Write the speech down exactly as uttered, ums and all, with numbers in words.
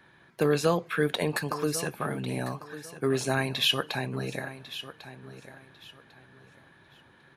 The result proved inconclusive for O'Neill, who resigned a short time later.